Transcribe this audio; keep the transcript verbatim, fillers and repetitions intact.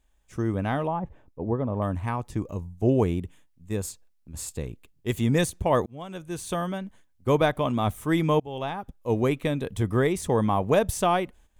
true in our life, but we're going to learn how to avoid this mistake. If you missed part one of this sermon, go back on my free mobile app, Awakened to Grace, or my website,